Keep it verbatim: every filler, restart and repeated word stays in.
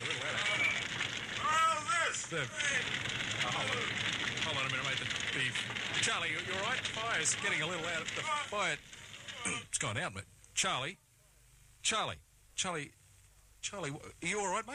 Oh, this! The, oh, hold on. Hold on a minute, mate. The beef. Charlie, you, you all right? The fire's getting a little out. The fire... It's gone out, mate. Charlie? Charlie? Charlie? Charlie, are you all right, mate?